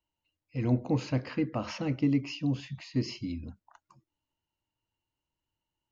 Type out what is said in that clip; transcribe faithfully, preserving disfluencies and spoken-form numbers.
Elles l'ont consacré par cinq élections successives.